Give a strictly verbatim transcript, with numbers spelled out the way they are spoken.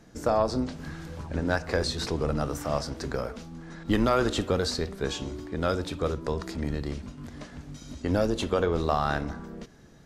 Thousand, and in that case, you've still got another thousand to go. You know that you've got to set vision. You know that you've got to build community. You know that you've got to align.